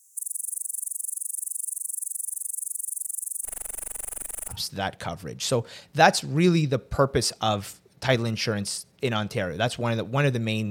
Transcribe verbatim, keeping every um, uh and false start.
that coverage. So that's really the purpose of title insurance in Ontario. That's one of the one of the main